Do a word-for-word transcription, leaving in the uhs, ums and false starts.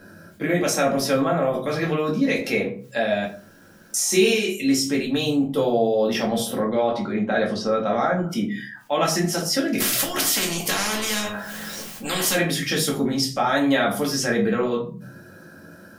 Prima di passare alla prossima domanda, una cosa che volevo dire è che eh, se l'esperimento, diciamo, ostrogotico in Italia fosse andato avanti, ho la sensazione che forse in Italia non sarebbe successo come in Spagna, forse sarebbero